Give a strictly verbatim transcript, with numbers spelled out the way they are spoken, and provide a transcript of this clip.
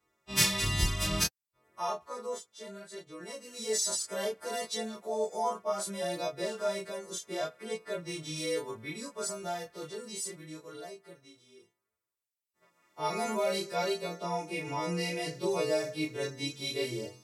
आपका दोस्त चैनल से जुड़ने के लिए सब्सक्राइब करें चैनल को और पास में आएगा बेल का आइकन, उस पर आप क्लिक कर दीजिए और वीडियो पसंद आए तो जल्दी से वीडियो को लाइक कर दीजिए। आंगनवाड़ी कार्यकर्ताओं के मानदेय में दो हजार की वृद्धि की गई है।